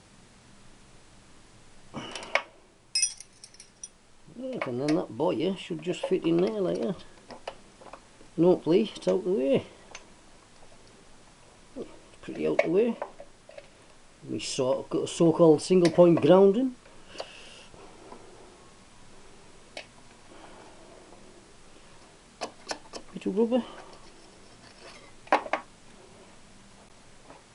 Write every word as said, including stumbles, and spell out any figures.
Right, and then that boyer should just fit in there like that. And hopefully it's out the way. It's pretty out the way. We sort of so-called single point grounding. Bit of rubber.